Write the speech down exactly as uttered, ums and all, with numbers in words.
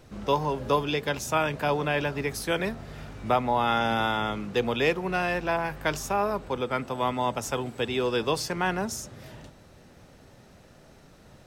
dos doble calzada en cada una de las direcciones. Vamos a demoler una de las calzadas, por lo tanto vamos a pasar un periodo de dos semanas